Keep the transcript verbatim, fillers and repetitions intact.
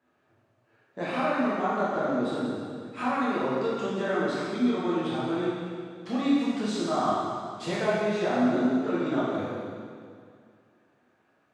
하나님을 만났다는 것은 하나님이 어떤 존재라는 걸 상징적으로 보여준 사건이 불이 붙었으나 재가 되지 않는 떡이나 봐요.